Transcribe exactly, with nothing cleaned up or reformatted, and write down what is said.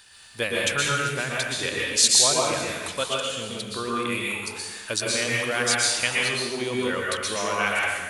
Then, turning his back to the dead, he squatted down and clutched Coon's burly ankles as a man grasped the handles of a wheelbarrow to draw it after him.